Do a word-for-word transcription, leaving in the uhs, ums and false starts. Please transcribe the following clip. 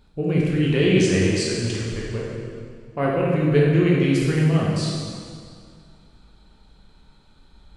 Only three days, eh? Said Mister Pickwick. Why, what have you been doing these three months?